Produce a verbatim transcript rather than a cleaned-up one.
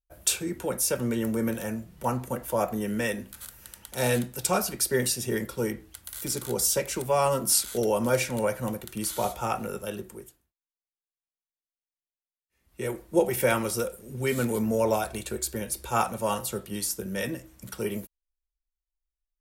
two point seven million women and one point five million men. And the types of experiences here include physical or sexual violence or emotional or economic abuse by a partner that they live with. Yeah, what we found was that women were more likely to experience partner violence or abuse than men, including